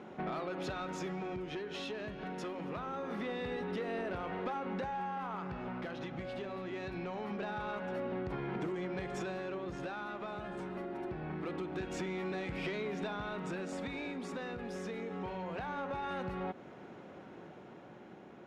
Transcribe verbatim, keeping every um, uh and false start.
Ale přát si může vše, co v hlavě tě napadá. Každý by chtěl jenom brát, druhým nechce rozdávat. Proto teď si nechej zdát, se svým snem si pohrávat.